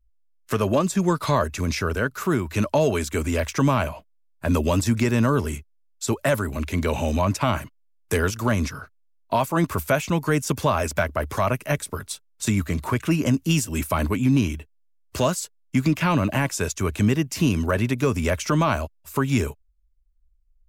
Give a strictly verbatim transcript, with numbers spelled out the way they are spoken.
For the ones who work hard to ensure their crew can always go the extra mile, and the ones who get in early so everyone can go home on time, there's Grainger, offering professional-grade supplies backed by product experts so you can quickly and easily find what you need. Plus, you can count on access to a committed team ready to go the extra mile for you.